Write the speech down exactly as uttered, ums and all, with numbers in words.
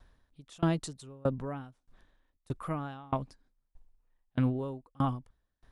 He tried to draw a breath, to cry out, and woke up.